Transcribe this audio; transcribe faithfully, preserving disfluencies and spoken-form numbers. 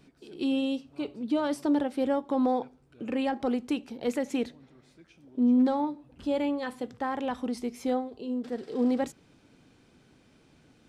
Y que yo esto me refiero como realpolitik, es decir, no quieren aceptar la jurisdicción universal.